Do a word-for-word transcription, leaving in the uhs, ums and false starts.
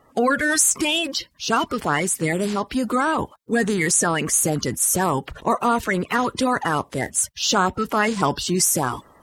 order stage. Shopify's there to help you grow. Whether you're selling scented soap or offering outdoor outfits, Shopify helps you sell.